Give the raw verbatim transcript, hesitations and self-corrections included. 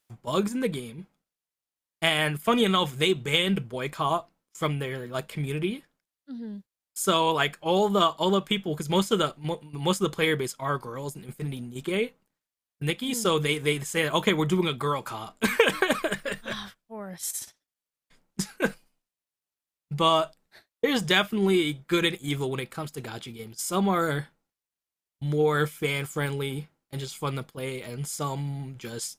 bugs in the game, and funny enough, they banned boycott from their like community. Mm-hmm. So like all the all the people, because most of the mo- most of the player base are girls in Infinity Nikki, Nikki. Mm-hmm. So they they say, okay, we're doing a girl cop. Of course. But there's definitely good and evil when it comes to gacha games. Some are more fan friendly and just fun to play, and some just